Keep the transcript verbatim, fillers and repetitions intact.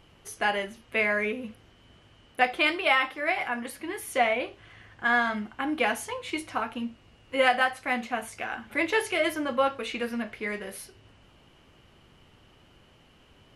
That is very, that can be accurate, I'm just gonna say. Um, I'm guessing she's talking, yeah, that's Francesca. Francesca is in the book, but she doesn't appear this